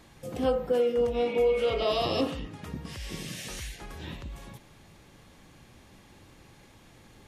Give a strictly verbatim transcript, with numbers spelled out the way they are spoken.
थक गई हूँ मैं बहुत ज्यादा।